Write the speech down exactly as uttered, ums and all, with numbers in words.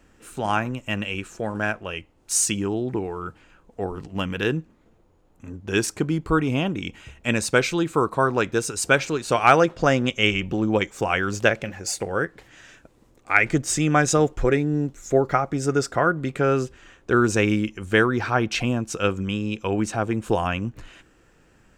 flying in a format like sealed or or limited, this could be pretty handy. And especially for a card like this, especially, so I like playing a blue-white Flyers deck in Historic. I could see myself putting four copies of this card because there's a very high chance of me always having flying.